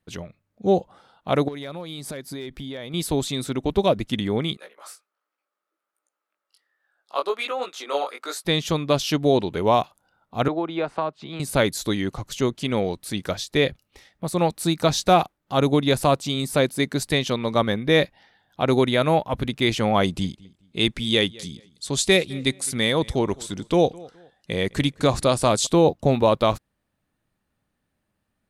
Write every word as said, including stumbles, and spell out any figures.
ージョンをアルゴリアのインサイツ エーピーアイ に送信することができるようになります。Adobe Launch のエクステンションダッシュボードでは、アルゴリアサーチインサイツという拡張機能を追加して、まあ、その追加したアルゴリアサーチインサイツエクステンションの画面で、アルゴリアのアプリケーション アイディー、エーピーアイ キー、そしてインデックス名を登録すると、えー、クリックアフターサーチとコンバートアフ